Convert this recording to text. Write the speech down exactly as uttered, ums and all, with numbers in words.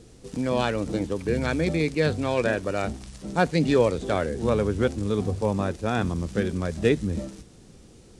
No, I don't think so, Bing. I may be a guest and all that, but I, I think you ought to start it. Well, it was written a little before my time. I'm afraid it might date me.